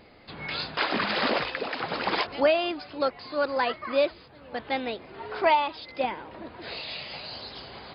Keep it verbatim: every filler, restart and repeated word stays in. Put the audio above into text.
Waves look sort of like this, but then they crash down.